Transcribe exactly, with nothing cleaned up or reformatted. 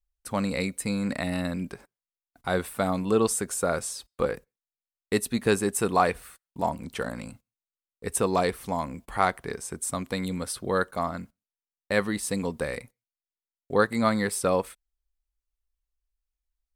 twenty eighteen, and I've found little success, but it's because it's a lifelong journey. It's a lifelong practice. It's something you must work on every single day. Working on yourself